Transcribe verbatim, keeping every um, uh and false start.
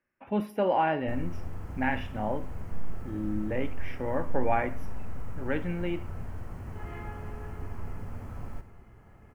Postal Islands National Lakeshore provides regionally